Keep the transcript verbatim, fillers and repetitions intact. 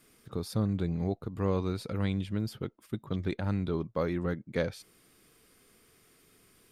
Because sounding Walker Brothers arrangements were frequently handled by Reg Guest.